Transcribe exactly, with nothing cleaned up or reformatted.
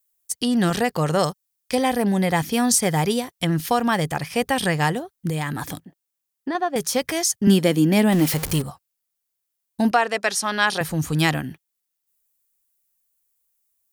y nos recordó que la remuneración se daría en forma de tarjetas regalo de Amazon. Nada de cheques ni de dinero en efectivo. Un par de personas refunfuñaron.